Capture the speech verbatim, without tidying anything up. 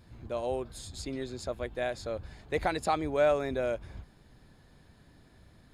the old seniors and stuff like that. So they kind of taught me well, and uh,